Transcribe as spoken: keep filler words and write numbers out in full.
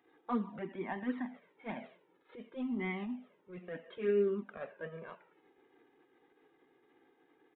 Oh, but the other side, yes, sitting there with the tail uh, turning up.